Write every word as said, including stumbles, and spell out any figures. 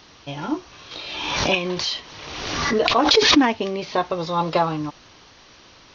now. And I'm just making this up as I'm going on.